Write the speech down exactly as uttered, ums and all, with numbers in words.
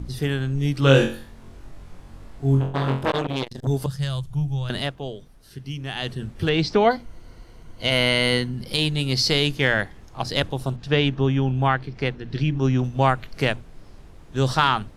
Ze vinden het niet leuk hoe een monopolie is en hoeveel geld Google en Apple verdienen uit hun Play Store. En één ding is zeker, als Apple van twee biljoen market cap naar drie biljoen market cap wil gaan,